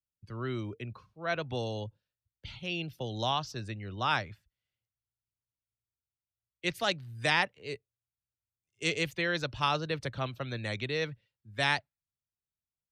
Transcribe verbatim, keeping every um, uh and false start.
through incredible, painful losses in your life, it's like that. It, if there is a positive to come from the negative, that